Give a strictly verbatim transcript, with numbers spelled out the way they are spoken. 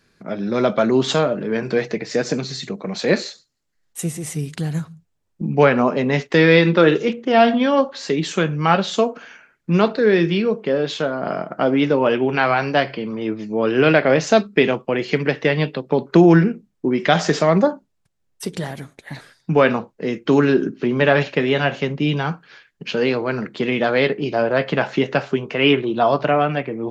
al Lollapalooza, al evento este que se hace, no sé si lo conoces. Sí, sí, sí, claro. Bueno, en este evento, el- este año se hizo en marzo. No te digo que haya habido alguna banda que me voló la cabeza, pero por ejemplo, este año tocó Tool. ¿Ubicás esa banda? Sí, claro, claro. Bueno, eh, Tool, primera vez que vi en Argentina, yo digo, bueno, quiero ir a ver, y la verdad que la fiesta fue increíble. Y la otra banda que me